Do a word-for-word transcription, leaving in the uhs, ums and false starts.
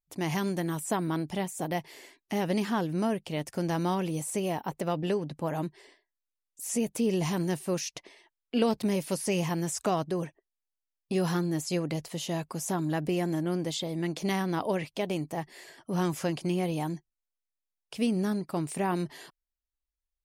med händerna sammanpressade. Även i halvmörkret kunde Amalie se att det var blod på dem. Se till henne först. Låt mig få se hennes skador. Johannes gjorde ett försök att samla benen under sig, men knäna orkade inte och han sjönk ner igen. Kvinnan kom fram